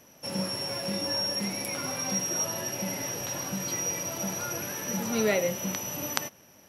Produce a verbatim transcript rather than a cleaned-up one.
This is me vibing.